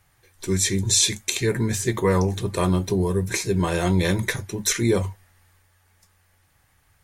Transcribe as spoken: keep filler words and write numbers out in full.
Dwyt ti'n sicr methu gweld o dan y dŵr, felly mae angen cadw trio.